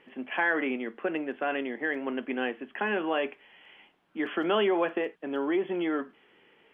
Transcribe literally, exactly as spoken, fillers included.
its entirety and you're putting this on in your hearing, wouldn't it be nice? It's kind of like you're familiar with it, and the reason you're